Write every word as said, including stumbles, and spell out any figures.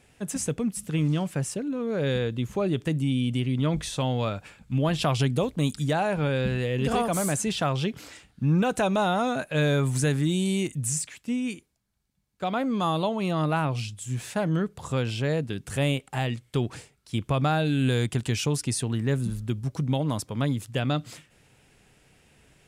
Tu sais, c'était pas une petite réunion facile. Là. Euh, des fois, il y a peut-être des, des réunions qui sont euh, moins chargées que d'autres, mais hier, euh, elle était Grosse. quand même assez chargée. Notamment, euh, vous avez discuté quand même en long et en large du fameux projet de train Alto, qui est pas mal euh, quelque chose qui est sur les lèvres de beaucoup de monde en ce moment, évidemment.